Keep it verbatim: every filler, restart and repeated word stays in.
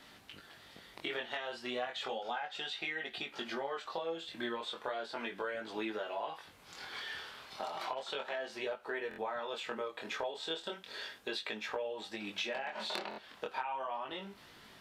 Even has the actual latches here to keep the drawers closed. You'd be real surprised how many brands leave that off. Uh, also has the upgraded wireless remote control system. This controls the jacks, the power on in,